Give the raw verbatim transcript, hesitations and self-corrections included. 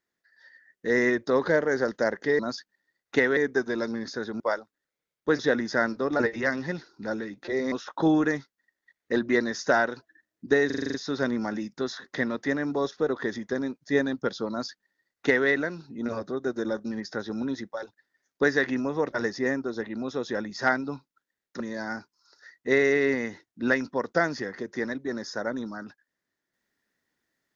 Eh, toca resaltar que, que ve desde la administración municipal, pues socializando la ley Ángel, la ley que nos cubre el bienestar de estos animalitos que no tienen voz, pero que sí tienen, tienen personas que velan, y nosotros desde la administración municipal pues seguimos fortaleciendo, seguimos socializando eh, la importancia que tiene el bienestar animal